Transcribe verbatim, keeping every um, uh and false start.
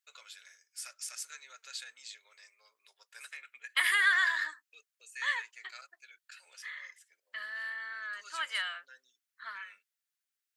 そうかもしれない。さ、さすがに私はにじゅうごねんの登ってないので、ちょっと生態系変わってるかもしれないですけど、ああ、当時は当時はそんなに、うはん、